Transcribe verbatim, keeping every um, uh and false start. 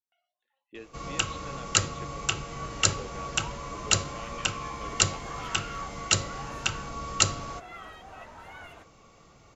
Jest wieczne napięcie